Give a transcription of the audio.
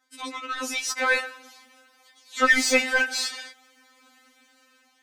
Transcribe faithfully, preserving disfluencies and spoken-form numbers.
Získali three secrets.